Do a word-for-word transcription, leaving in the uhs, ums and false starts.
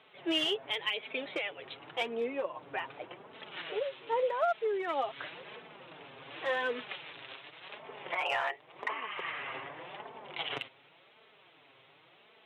Me, an ice cream sandwich, and New York rag. I love New York. Um, hang on.